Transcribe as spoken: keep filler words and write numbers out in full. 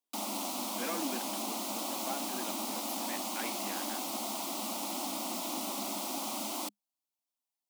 Però l'Ouverture forma parte della popolazione haitiana.